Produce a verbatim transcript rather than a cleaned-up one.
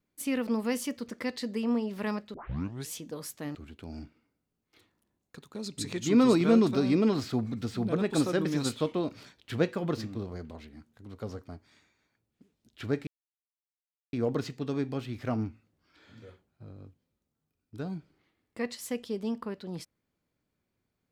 си равновесието, така че да има и времето си да остане. Като каза психичното именно, здраве, именно, това... да, именно да се, да се обърне към себе си, защото човек е образ и подобие Божия, както казахме. Човек е и образ и подобие Божия и храм. Да. Uh, да. Така че всеки един, който ни